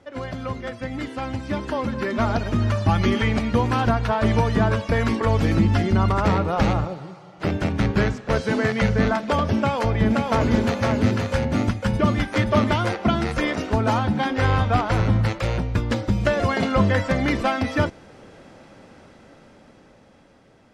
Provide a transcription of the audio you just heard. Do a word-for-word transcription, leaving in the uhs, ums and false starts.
Pero enloquecen mis ansias por llegar a mi lindo Maracaibo y al templo de mi china amada. Después de venir de la costa oriental, yo visito San Francisco la Cañada. Pero enloquecen mis ansias